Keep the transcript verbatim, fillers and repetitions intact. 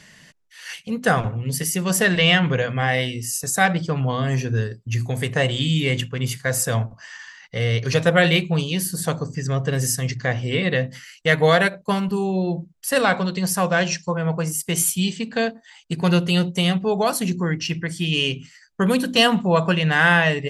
Então, não sei se você lembra, mas você sabe que eu manjo de, de confeitaria, de panificação. É, eu já trabalhei com isso, só que eu fiz uma transição de carreira. E agora, quando, sei lá, quando eu tenho saudade de comer uma coisa específica e quando eu tenho tempo, eu gosto de curtir, porque por muito tempo a culinária